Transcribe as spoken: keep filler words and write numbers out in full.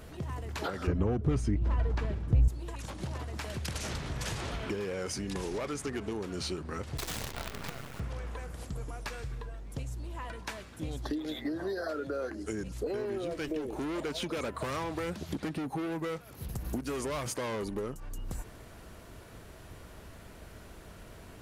I get no pussy. Gay ass emo. Why this nigga doing this shit, bro? Teach me how to duck. Hey, hey, you think you cool that you got a crown, bro? You think you cool, bro? We just lost ours, bro.